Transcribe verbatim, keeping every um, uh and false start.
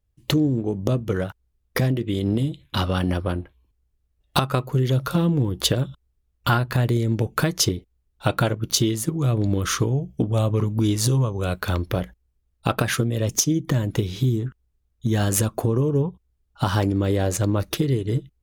Tungo Barbara kandi biine abaana bana. Akakurira kamwokya akarembo kakye akarabukyezi bwa bumosho bwa burugwizoba bwa Kampala. Akashomera Kitante Hill yaza Kororo ahanyuma yaza Makerere